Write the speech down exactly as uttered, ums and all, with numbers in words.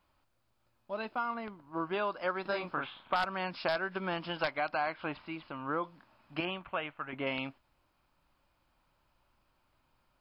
Well, they finally revealed everything for Spider-Man Shattered Dimensions. I got to actually see some real gameplay for the game.